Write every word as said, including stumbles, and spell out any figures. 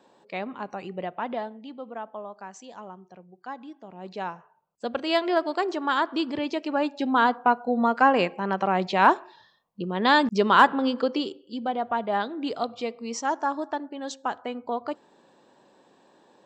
camp atau ibadah padang di beberapa lokasi alam terbuka di Toraja. Seperti yang dilakukan jemaat di Gereja Kibait Jemaat Paku Makale, Tanah Toraja, di mana jemaat mengikuti ibadah padang di objek wisata Hutan Pinus Pak Tengko,